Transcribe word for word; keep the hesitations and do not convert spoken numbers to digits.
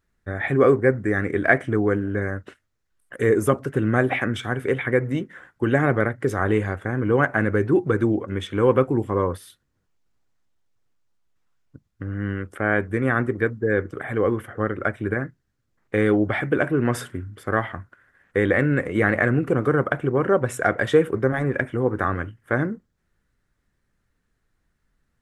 آه، حلو قوي بجد، يعني الاكل وال آه، ظبطة الملح، مش عارف ايه الحاجات دي كلها انا بركز عليها، فاهم؟ اللي هو انا بدوق بدوق، مش اللي هو باكل وخلاص. مم، فالدنيا عندي بجد بتبقى حلوه قوي في حوار الاكل ده. آه، وبحب الاكل المصري بصراحه. آه، لان يعني انا ممكن اجرب اكل بره بس ابقى شايف قدام عيني الاكل هو بيتعمل، فاهم؟